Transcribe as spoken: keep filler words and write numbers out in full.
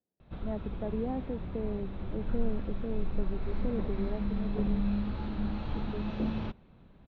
¿Me aceptarías este, ese, ese proyecto? ¿Lo tuvieras unos días dispuesto?